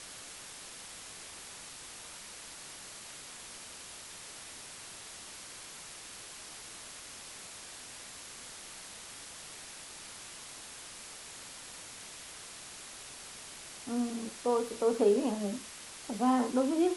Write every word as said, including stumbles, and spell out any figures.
Ừ, tôi tôi thấy này, thật ra đối với